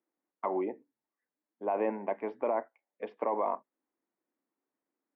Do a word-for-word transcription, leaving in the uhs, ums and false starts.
Avui, la dent d'aquest drac es troba